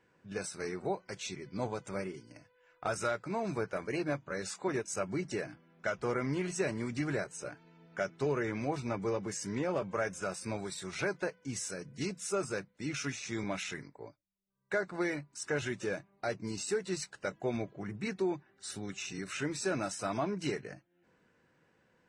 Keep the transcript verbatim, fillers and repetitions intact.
для своего очередного творения. А за окном в это время происходят события, которым нельзя не удивляться, которые можно было бы смело брать за основу сюжета и садиться за пишущую машинку. Как вы, скажите, отнесетесь к такому кульбиту, случившимся на самом деле?